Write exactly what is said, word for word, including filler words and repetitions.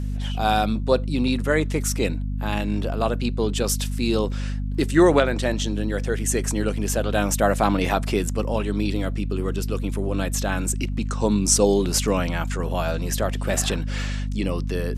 Um, but you need very thick skin, and a lot of people just feel, if you're well-intentioned and you're thirty-six and you're looking to settle down, start a family, have kids, but all you're meeting are people who are just looking for one-night stands, it becomes soul-destroying after a while, and you start to question, you know, the